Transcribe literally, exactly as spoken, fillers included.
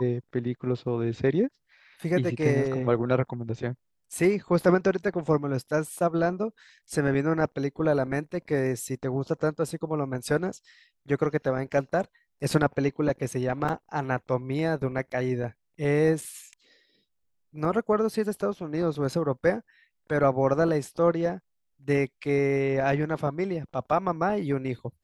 de películas o de series y Fíjate si tengas como que alguna recomendación. sí, justamente ahorita conforme lo estás hablando, se me vino una película a la mente que si te gusta tanto así como lo mencionas, yo creo que te va a encantar. Es una película que se llama Anatomía de una caída. Es, no recuerdo si es de Estados Unidos o es europea, pero aborda la historia de que hay una familia, papá, mamá y un hijo.